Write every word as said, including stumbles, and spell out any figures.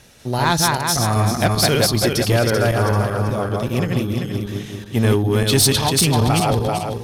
last uh, episode that we did together, uh, the interview, you know, just talking about